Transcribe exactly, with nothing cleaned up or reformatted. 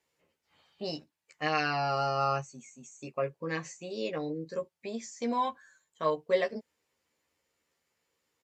Sì, eh, sì, sì, sì, qualcuna sì, non troppissimo. Ciao, quella che